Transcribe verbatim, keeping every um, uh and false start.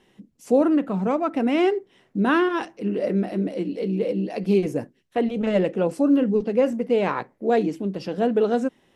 فرن كهرباء كمان مع ال ال ال ال الاجهزه. خلي بالك لو فرن البوتاجاز بتاعك كويس وانت شغال بالغاز